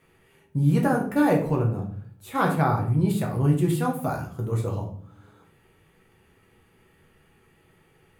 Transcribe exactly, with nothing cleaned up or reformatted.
你一旦概括了呢，恰恰与你想的东西就相反，很多时候。